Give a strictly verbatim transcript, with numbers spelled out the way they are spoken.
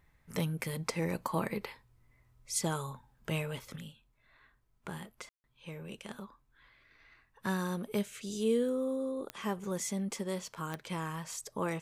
than good to record. So, bear with me. But here we go. Um, if you have listened to this podcast, or if